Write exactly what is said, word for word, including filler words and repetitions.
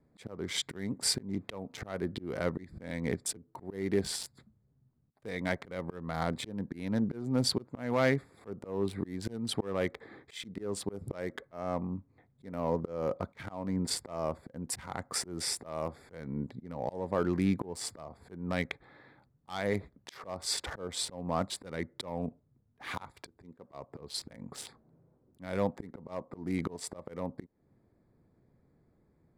each other's strengths and you don't try to do everything. It's the greatest thing I could ever imagine being in business with my wife for those reasons where like she deals with like um you know the accounting stuff and taxes stuff and you know all of our legal stuff and like I trust her so much that I don't have to think about those things. I don't think about the legal stuff. I don't think